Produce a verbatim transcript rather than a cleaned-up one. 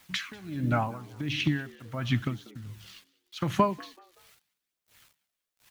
trillion dollars this year if the budget goes through. So, folks,